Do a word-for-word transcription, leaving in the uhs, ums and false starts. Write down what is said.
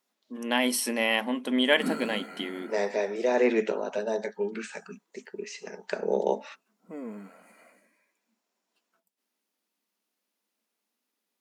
ないっすね。ほんと見られたくないっていう。なんか見られるとまたなんかこううるさく言ってくるし、なんかもう。うん。